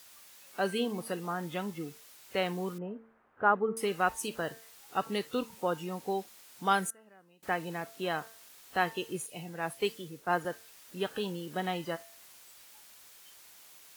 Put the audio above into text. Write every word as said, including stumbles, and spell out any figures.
عظیم مسلمان جنگجو تیمور نے کابل سے واپسی پر اپنے ترک فوجیوں کو مانسہرہ میں تعینات کیا تاکہ اس اہم راستے کی حفاظت یقینی بنائی جائے۔